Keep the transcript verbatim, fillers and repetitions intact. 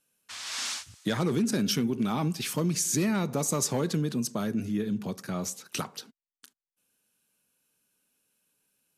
Ja, hallo Vincent, schönen guten Abend. Ich freue mich sehr, dass das heute mit uns beiden hier im Podcast klappt.